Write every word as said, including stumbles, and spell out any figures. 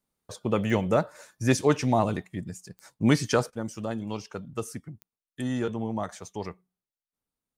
куда бьем, да, здесь очень мало ликвидности. Мы сейчас прям сюда немножечко досыпем. И я думаю, Макс сейчас тоже